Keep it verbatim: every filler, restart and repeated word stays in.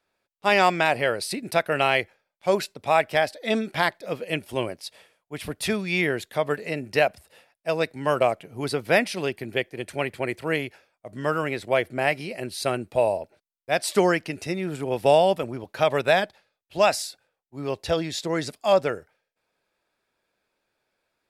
Hi, I'm Matt Harris. Seton Tucker and I host the podcast Impact of Influence, which for two years covered in depth Alec Murdaugh, who was eventually convicted in twenty twenty-three of murdering his wife Maggie and son Paul. That story continues to evolve, and we will cover that. Plus, we will tell you stories of other